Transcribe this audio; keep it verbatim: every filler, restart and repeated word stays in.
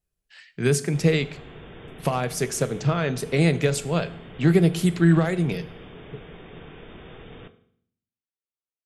This can take five, six, seven times, and guess what? You're going to keep rewriting it.